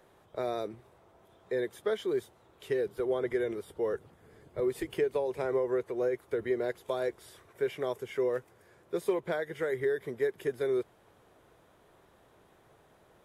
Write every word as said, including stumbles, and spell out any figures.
um, and especially kids that want to get into the sport. Uh, we see kids all the time over at the lake with their B M X bikes, fishing off the shore. This little package right here can get kids into the